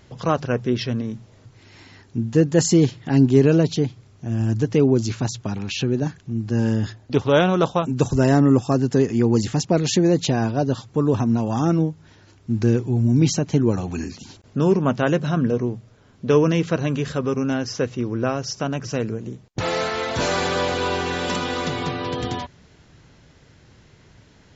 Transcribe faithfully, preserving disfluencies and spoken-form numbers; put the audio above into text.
فقرات را پیژني. د دسې انګیرله چې دته یو وظیفه سپارل شوې ده د د خدایانو لخوا د خدایانو لخوا دته یو وظیفه سپارل شوې ده چې هغه د خپلو همنوعانو د عمومي سطح لوړول دي. نور مطالب هم لرو. د ونې فرهنګي خبرونه صفي الله ستانکزی لولي.